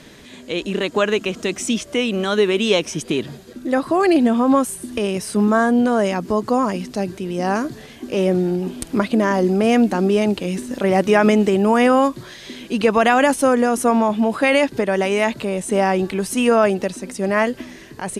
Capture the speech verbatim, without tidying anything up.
eh, y recuerde que esto existe y no debería existir. Los jóvenes nos vamos eh, sumando de a poco a esta actividad, eh, más que nada el M E M también, que es relativamente nuevo y que por ahora solo somos mujeres, pero la idea es que sea inclusivo e interseccional, así